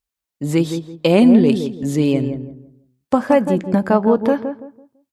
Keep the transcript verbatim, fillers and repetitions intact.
sich ähnlich sehen, походить на кого-то,